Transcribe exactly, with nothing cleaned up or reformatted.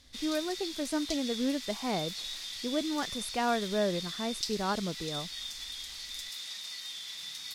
If you were looking for something in the root of the hedge, you wouldn't want to scour the road in a high-speed automobile.